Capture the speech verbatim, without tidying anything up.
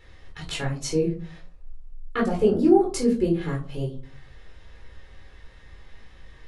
I try to. And I think you ought to have been happy.